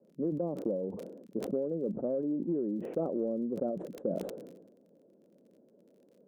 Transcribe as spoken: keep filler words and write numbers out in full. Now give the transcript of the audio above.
New Buffalo. This morning, a party in Erie shot one without success.